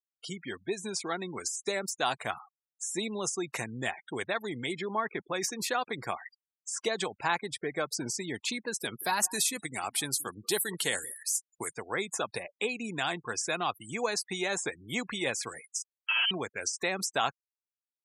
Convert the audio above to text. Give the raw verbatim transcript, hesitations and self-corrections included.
Keep your business running with Stamps dot com. Seamlessly connect with every major marketplace and shopping cart. Schedule package pickups and see your cheapest and fastest shipping options from different carriers, with the rates up to eighty-nine percent off U S P S and U P S rates. With the Stamps dot com.